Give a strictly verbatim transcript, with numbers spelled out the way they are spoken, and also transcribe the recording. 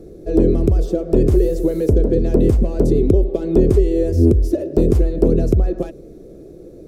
Tell him I mash up the place when me step in at the party. Move on the bass, set the trend, put a smile pan.